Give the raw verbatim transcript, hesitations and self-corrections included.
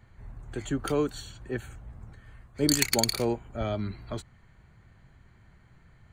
the two coats, if maybe just one coat. Um, I was